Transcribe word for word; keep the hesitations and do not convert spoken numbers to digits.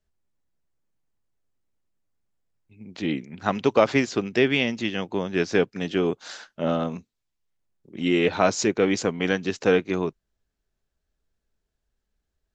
जी, हम तो काफी सुनते भी हैं इन चीजों को, जैसे अपने जो अ, ये हास्य कवि सम्मेलन जिस तरह के होते